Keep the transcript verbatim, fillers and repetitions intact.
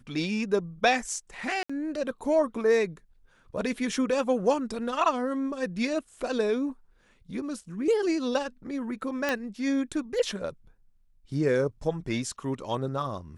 the best hand and a cork leg. But if you should ever want an arm, my dear fellow, you must really let me recommend you to Bishop." Here Pompey screwed on an arm,